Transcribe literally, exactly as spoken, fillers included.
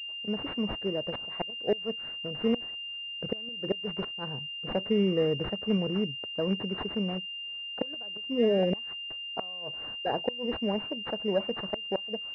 مفيش مشكله، بس حاجات اوفر يعني. في ناس بتعمل بجد في جسمها بشكل بشكل مريب. لو انت بتشوفي الناس كله بقى جسمه نحت، اه بقى كله جسم واحد، شكل واحد، شفايف واحده.